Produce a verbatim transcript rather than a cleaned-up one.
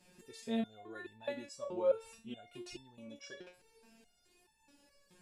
with this family already. Maybe it's not worth, you know, continuing the trip.